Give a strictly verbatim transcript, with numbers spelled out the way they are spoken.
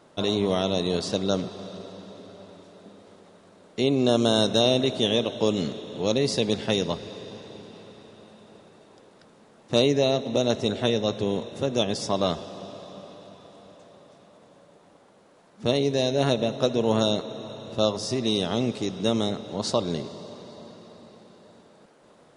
عليه وعلى آله وسلم: إنما ذلك عرق وليس بالحيضة، فإذا أقبلت الحيضة فدع الصلاة، فإذا ذهب قدرها فاغسلي عنك الدم وصلي.